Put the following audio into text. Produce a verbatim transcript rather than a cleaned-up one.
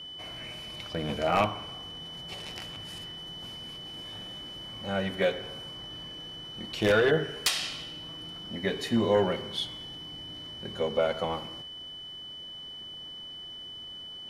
Clean it out. Now you've got your carrier. You've got two O-rings that go back on.